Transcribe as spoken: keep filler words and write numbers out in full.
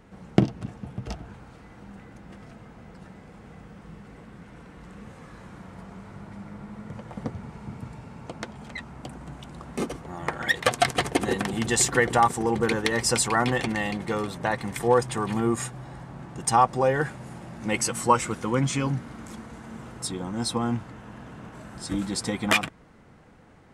You just scraped off a little bit of the excess around it and then goes back and forth to remove the top layer. Makes it flush with the windshield. See it on this one. See, just taking off